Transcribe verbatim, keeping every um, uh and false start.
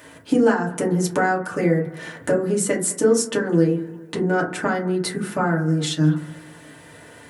He laughed, and his brow cleared, though he said still sternly, "Do not try me too far, Alicia."